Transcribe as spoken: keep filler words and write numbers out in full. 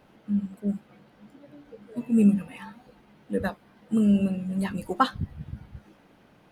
อืมกูว่ากูมีมึงทำไมอะหรือแบบมึงมึงมึงอยากมีกูปะ